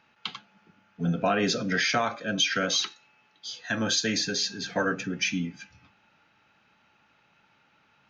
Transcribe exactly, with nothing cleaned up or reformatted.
When the body is under shock and stress, hemostasis is harder to achieve.